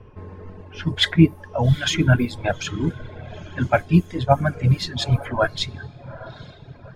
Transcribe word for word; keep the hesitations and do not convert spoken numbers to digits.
Subscrit a un nacionalisme absolut, el partit es va mantenir sense influència.